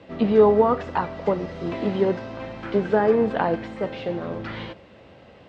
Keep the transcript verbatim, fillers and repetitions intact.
If your works are quality, if your designs are exceptional,